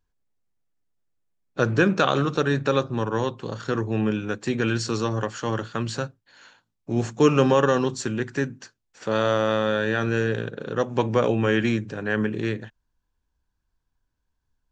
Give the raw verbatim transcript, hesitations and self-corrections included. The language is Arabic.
قدمت على اللوتري ثلاث مرات، وآخرهم النتيجة اللي لسه ظاهرة في شهر خمسة، وفي كل مرة نوت سيلكتد. فيعني ربك بقى وما يريد، هنعمل ايه؟